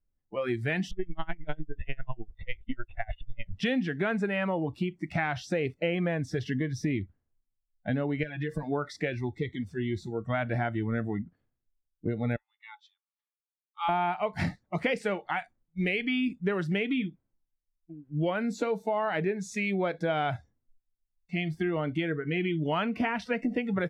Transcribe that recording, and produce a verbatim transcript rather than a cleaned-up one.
Well, eventually my guns and ammo will take your cash in hand. Ginger, guns and ammo will keep the cash safe. Amen, sister. Good to see you. I know we got a different work schedule kicking for you, so we're glad to have you whenever we, whenever we got you. Uh, okay, okay. So I maybe there was maybe one so far. I didn't see what uh, came through on Gitter, but maybe one cache that I can think of. But I